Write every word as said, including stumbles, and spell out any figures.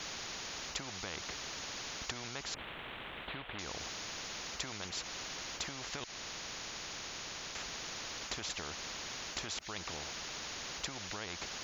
to bake, to mix, to peel, to mince, to fill, to stir, to sprinkle, to break.